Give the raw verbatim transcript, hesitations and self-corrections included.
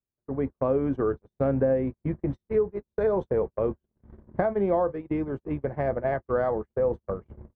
after we close or it's a Sunday, you can still get sales help, folks. How many R V dealers even have an after-hours salesperson?